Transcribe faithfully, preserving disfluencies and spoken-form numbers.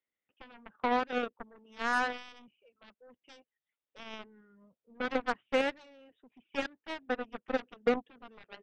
que a lo mejor eh, comunidades eh, mapuche eh, no les va a ser eh, suficiente, pero yo creo que dentro de la